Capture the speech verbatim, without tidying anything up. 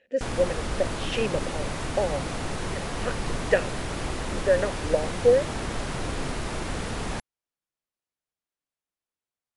This woman has brought shame upon us all, and ought to die. Is there not law for it?